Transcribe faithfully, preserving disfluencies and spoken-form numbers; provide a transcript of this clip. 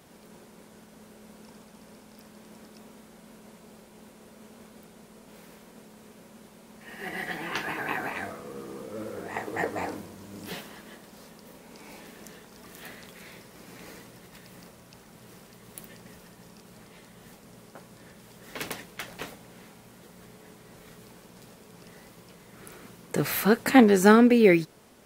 The fuck kind of zombie are you?